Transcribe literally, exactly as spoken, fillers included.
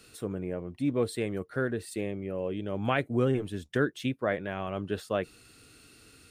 so many of them. Deebo Samuel, Curtis Samuel, you know, Mike Williams is dirt cheap right now. And I'm just like,